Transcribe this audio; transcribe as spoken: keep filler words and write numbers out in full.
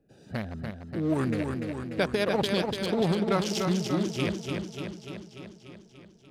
Fem ordning. Det är avsnitt tvåhundratjugoett.